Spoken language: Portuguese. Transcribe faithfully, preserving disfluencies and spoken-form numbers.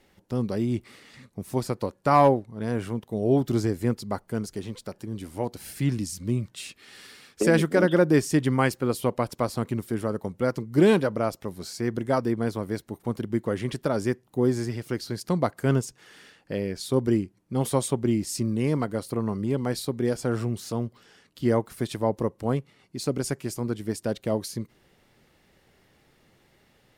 voltando aí com força total, né, junto com outros eventos bacanas que a gente está tendo de volta, felizmente. Sérgio, eu quero agradecer demais pela sua participação aqui no Feijoada Completa. Um grande abraço para você. Obrigado aí mais uma vez por contribuir com a gente e trazer coisas e reflexões tão bacanas é, sobre, não só sobre cinema, gastronomia, mas sobre essa junção que é o que o festival propõe e sobre essa questão da diversidade, que é algo sim,